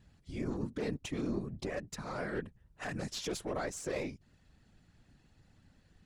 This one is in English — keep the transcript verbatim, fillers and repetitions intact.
You've been too dead tired, and that's just what I say.